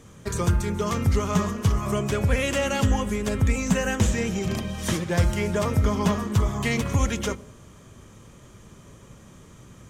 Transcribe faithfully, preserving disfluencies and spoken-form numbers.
Something don't drop from the way that I'm moving and things that I'm saying. Feel like king don't come, king through the chop.